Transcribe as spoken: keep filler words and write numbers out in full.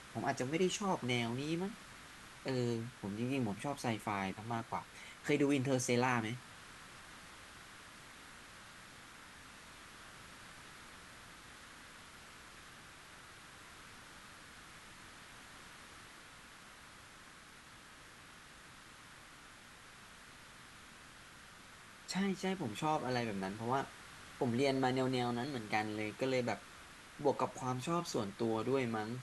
ผมอาจจะไม่ได้ชอบแนวนี้มั้งเออผมจริงๆผมชอบไซไฟมากกว่าเคยดูอินเตอร์ l ต a ไหมใช่ใช่ผมชอบอะไรแบบนั้นเพราะว่าผมเรียนมาแนวแนวนั้นเหมือนกันเลยก็เลยแบบบวกกับความชอบส่วนตัวด้วยมั้ง